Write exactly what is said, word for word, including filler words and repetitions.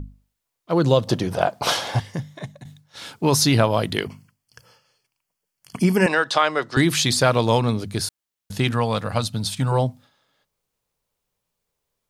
I would love to do that. We'll see how I do. Even in her time of grief, she sat alone in the cathedral at her husband's funeral.